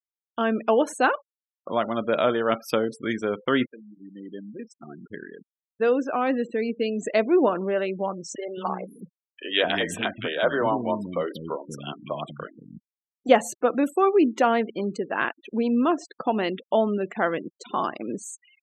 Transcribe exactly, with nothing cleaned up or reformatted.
I'm Åsa. Like one of the earlier episodes, these are three things you need in this time period. Those are the three things everyone really wants in life. Yeah, exactly. Everyone wants both prawns and bartering. Yes, but before we dive into that, we must comment on the current times.